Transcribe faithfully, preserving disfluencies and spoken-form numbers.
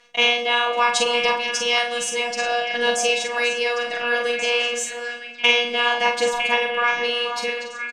And uh, watching A W T N, listening to Annunciation Radio in the early days. And uh, that just kind of brought me to